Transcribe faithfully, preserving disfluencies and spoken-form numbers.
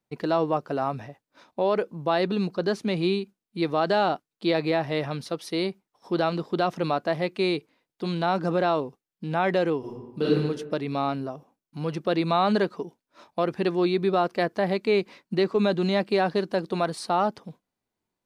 نکلا ہوا کلام ہے، اور بائبل مقدس میں ہی یہ وعدہ کیا گیا ہے ہم سب سے۔ خداوند خدا فرماتا ہے کہ تم نہ گھبراؤ، نہ ڈرو، بلکہ مجھ پر ایمان لاؤ، مجھ پر ایمان رکھو۔ اور پھر وہ یہ بھی بات کہتا ہے کہ دیکھو میں دنیا کی آخر تک تمہارے ساتھ ہوں۔